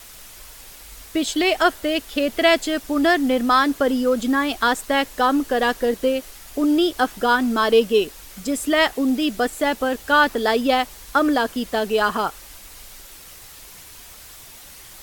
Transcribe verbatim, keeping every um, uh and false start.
पिछले हफ्ते खेतरै च पुनर्निर्माण परियोजनाएं आस्तै कम्म करा करदे उन्नी अफगान मारे गे जिसलै उं'दी बस्सै पर घात लाइयै हमला कीता गेआ हा।